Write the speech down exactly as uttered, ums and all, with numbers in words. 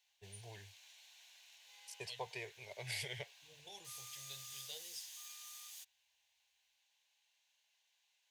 Une boule. C'est trois P. Non. Une boule, faut que tu me donnes plus d'indices.